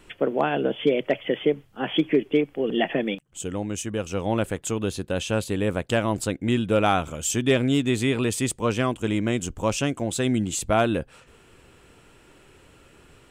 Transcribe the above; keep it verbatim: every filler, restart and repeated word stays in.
pour voir là, si elle est accessible en sécurité pour la famille. Selon M. Bergeron, la facture de cet achat s'élève à quarante-cinq mille dollars. Ce dernier désire laisser ce projet entre les mains du prochain conseil municipal.